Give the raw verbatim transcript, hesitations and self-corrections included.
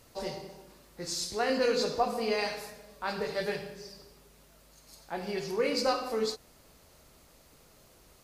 His splendor is above the earth and the heavens. And he is raised up for his